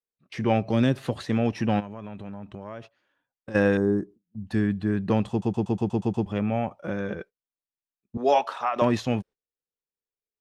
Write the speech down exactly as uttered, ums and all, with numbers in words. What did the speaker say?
Tu dois en connaître forcément ou tu dois en avoir dans ton entourage, heu, de de d'entrepre vraiment, heu, work hard, ils sont